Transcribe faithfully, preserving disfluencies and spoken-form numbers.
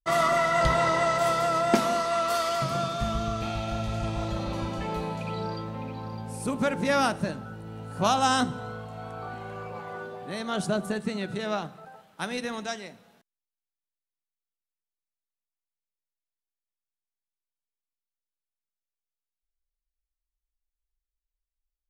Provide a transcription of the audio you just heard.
Super pjevate. Hvala. Nema šta Cetinje pjeva. A mi idemo dalje.